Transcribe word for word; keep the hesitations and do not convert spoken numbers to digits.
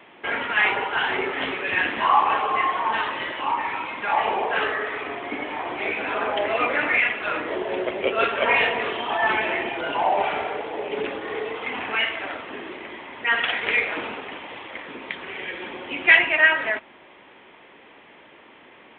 You've got to get out of there.